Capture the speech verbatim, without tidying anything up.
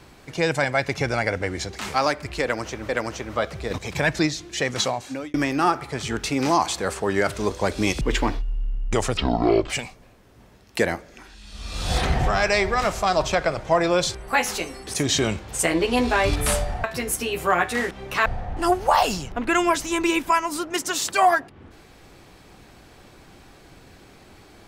The kid, if I invite the kid, then I got to babysit the kid. I like the kid. I want you to. I want you to invite the kid. Okay, can I please shave this off? No, you may not, because your team lost. Therefore, you have to look like me. Which one? Go for the third option. Get out. Friday, run a final check on the party list. Question. It's too soon. Sending invites. Captain Steve Rogers. Cap. No way! I'm gonna watch the N B A Finals with Mister Stark.